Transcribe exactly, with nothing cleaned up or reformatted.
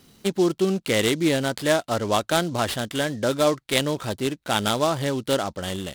तांणी परतून कॅरिबियनांतल्या अरवाकान भाशांतल्यान डगआउट कॅनो खातीर कानावा हें उतर आपणायल्लें.